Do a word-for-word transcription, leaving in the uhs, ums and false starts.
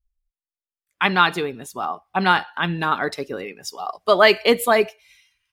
I'm not doing this well. I'm not, I'm not articulating this well. But like, it's like,